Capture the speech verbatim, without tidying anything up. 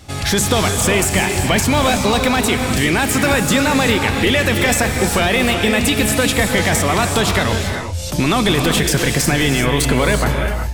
шестого ЦСКА, восьмого Локомотив, двенадцатого Динамо Рига. Билеты в кассах Уфа-арены и на тикетс точка хк салават точка ру. Много ли точек соприкосновения у русского рэпа?